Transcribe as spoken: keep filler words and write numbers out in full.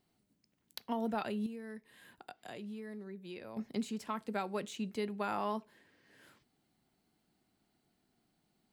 all about a year, a year in review. And she talked about what she did well,